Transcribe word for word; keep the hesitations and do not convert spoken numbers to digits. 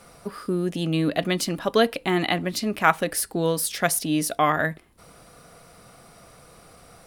who the new Edmonton Public and Edmonton Catholic Schools trustees are.